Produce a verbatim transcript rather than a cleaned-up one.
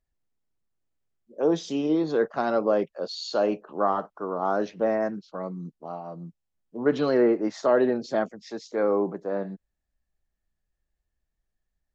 O Cs are kind of like a psych rock garage band from um originally they, they started in San Francisco, but then